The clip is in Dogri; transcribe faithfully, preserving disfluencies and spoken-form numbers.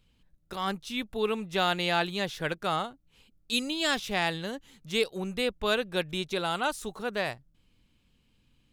कांचीपुरम जाने आह्‌लियां सड़कां इन्नियां शैल न जे उं'दे पर गड्डी चलाना सुखद ऐ।